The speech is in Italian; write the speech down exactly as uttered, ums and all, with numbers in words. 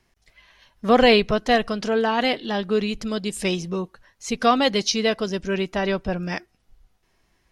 Vorrei poter controllare l'algoritmo di Facebook, siccome decide cosa è prioritario per me.